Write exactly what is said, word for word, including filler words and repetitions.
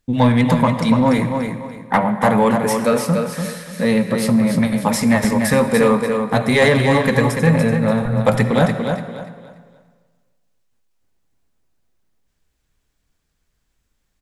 un movimiento continuo y aguantar golpes y todo eso. Eh, por eso me, me fascina el boxeo, pero ¿a ti hay alguno que te guste eh, en particular?